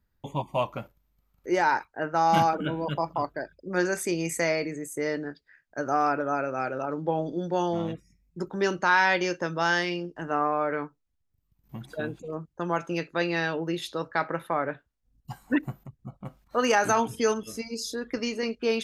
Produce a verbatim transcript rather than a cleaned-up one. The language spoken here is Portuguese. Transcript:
Fofoca. Yeah, adoro uma boa fofoca. Mas assim, em séries e cenas, adoro, adoro, adoro, adoro. Um bom, um bom Nice. documentário também, adoro. Muito fixe. Portanto, estou mortinha que venha o lixo todo cá para fora. Aliás, há um filme fixe que dizem que é